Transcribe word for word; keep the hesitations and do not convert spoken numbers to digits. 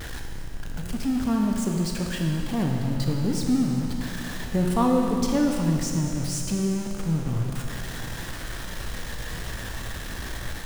A fitting climax of destruction repelled until this moment, then followed the terrifying snap of steel prologue.